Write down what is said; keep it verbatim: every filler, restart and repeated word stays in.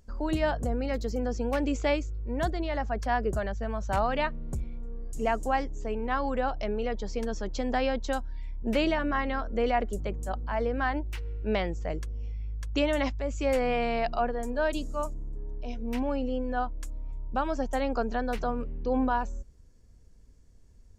julio de mil ochocientos cincuenta y seis no tenía la fachada que conocemos ahora, la cual se inauguró en mil ochocientos ochenta y ocho de la mano del arquitecto alemán Menzel. Tiene una especie de orden dórico, es muy lindo. Vamos a estar encontrando tumbas